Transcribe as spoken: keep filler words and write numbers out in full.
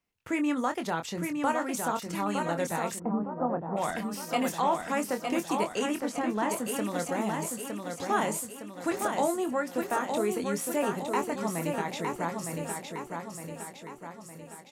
Premium luggage options, Premium buttery soft options, Italian leather bags, and so much more. And, so and it's all more. priced at fifty to eighty percent less than similar brands. Plus, Quince only works with factories that use safe and ethical manufacturing practices.